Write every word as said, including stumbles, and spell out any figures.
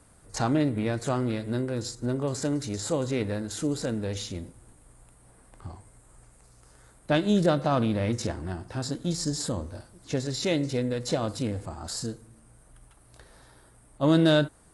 场面比较庄严，能够能够升起受戒人殊胜的心。好，但依照道理来讲呢，它是一时受的，就是现前的教戒法师。我们呢